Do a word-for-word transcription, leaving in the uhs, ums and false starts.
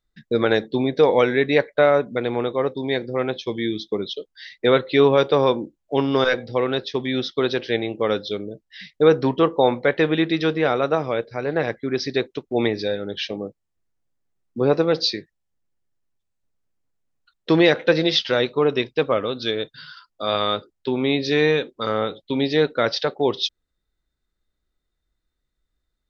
মানে তুমি তো অলরেডি একটা, মানে মনে করো তুমি এক ধরনের ছবি ইউজ করেছো, এবার কেউ হয়তো হ- অন্য এক ধরনের ছবি ইউজ করেছে ট্রেনিং করার জন্য। এবার দুটোর কম্প্যাটেবিলিটি যদি আলাদা হয় তাহলে না অ্যাকিউরেসিটা একটু কমে যায় অনেক সময়। বোঝাতে পারছি? তুমি একটা জিনিস ট্রাই করে দেখতে পারো যে আহ, তুমি যে আহ, তুমি যে কাজটা করছো